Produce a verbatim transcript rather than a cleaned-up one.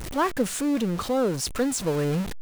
Lack of food and clothes, principally.